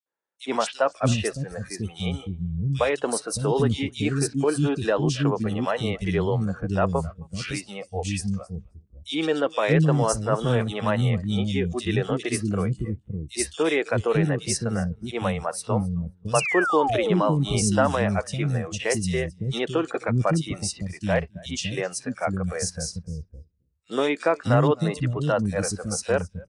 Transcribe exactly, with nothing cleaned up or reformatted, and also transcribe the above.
и масштаб общественных изменений, поэтому социологи их используют для лучшего понимания переломных этапов в жизни общества. Именно поэтому основное внимание книги уделено перестройке, история которой написана и моим отцом, поскольку он принимал в ней самое активное участие не только как партийный секретарь и член ЦК КПСС, но и как народный депутат эр эс эф эс эр,